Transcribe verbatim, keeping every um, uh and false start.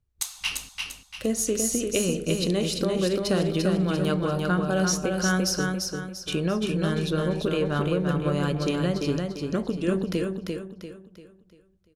K C C A eki n'ekitongole kyagira omu mwanya gwa Kampala City Council kiine obuvunaanyizibwa bw'okureeba ngu emirimo yagyenda gye n'okugira